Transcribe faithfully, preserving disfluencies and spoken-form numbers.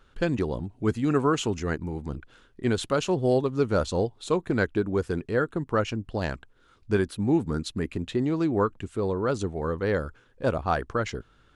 Pendulum with universal joint movement in a special hold of the vessel so connected with an air compression plant that its movements may continually work to fill a reservoir of air at a high pressure.